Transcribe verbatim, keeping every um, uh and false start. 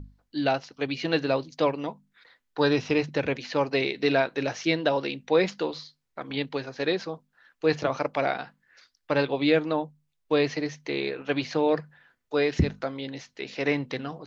las revisiones del auditor, ¿no? Puedes ser este revisor de, de la, de la hacienda o de impuestos, también puedes hacer eso. Puedes trabajar para, para el gobierno, puedes ser este revisor, puedes ser también este gerente, ¿no?